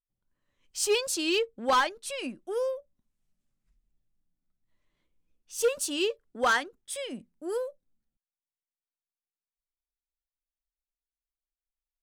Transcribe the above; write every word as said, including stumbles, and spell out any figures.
新奇玩具屋。新奇玩具屋。